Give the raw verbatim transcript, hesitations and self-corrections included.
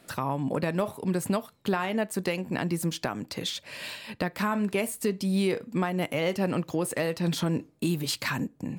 Traum. Oder noch, um das noch kleiner zu denken, an diesem Stammtisch. Da kamen Gäste, die meine Eltern und Großeltern schon ewig kannten.